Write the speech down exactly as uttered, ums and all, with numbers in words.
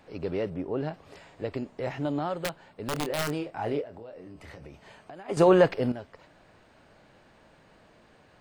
ايجابيات بيقولها، لكن احنا النهارده النادي الاهلي عليه اجواء انتخابيه. انا عايز اقول لك انك